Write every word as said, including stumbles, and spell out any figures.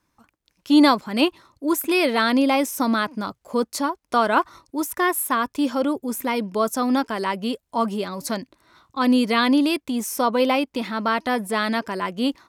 किनभने उसले रानीलाई समात्न खोज्छ तर उसका साथीहरू उसलाई बचाउनका लागि अघि आउँछन् अनि रानीले ती सबैलाई त्यहाँबाट जानका लागि